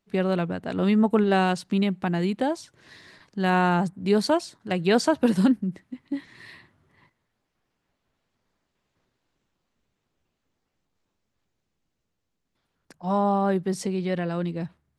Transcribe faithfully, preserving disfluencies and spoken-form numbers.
pierdo la plata. Lo mismo con las mini empanaditas, las diosas, las guiosas, perdón. Ay, pensé que yo era la única.